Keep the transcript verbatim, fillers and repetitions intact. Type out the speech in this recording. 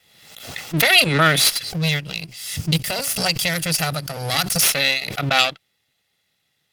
very immersed, weirdly. Because, like, characters have, like, a lot to say about